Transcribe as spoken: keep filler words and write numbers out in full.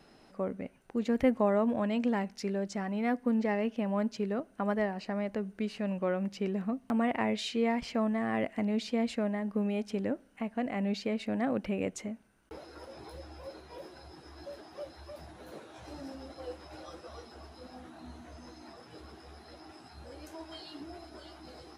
করবে। পুজোতে গরম অনেক লাগছিল, জানি না কোন জায়গায় কেমন ছিল, আমাদের আসামে তো ভীষণ গরম ছিল। আমার আরশিয়া সোনা আর আনুশিয়া সোনা ঘুমিয়েছিল, এখন আনুশিয়া সোনা উঠে গেছে।